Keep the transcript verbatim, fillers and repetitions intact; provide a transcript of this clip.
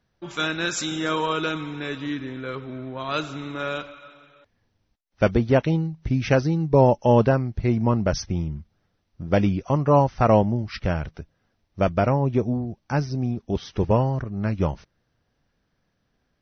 فنسی ولم نجد له عزما. و به یقین پیش از این با آدم پیمان بستیم ولی آن را فراموش کرد و برای او عزمی استوار نیافت.